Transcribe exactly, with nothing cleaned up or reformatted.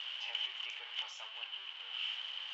Temporary ticket for someone you love.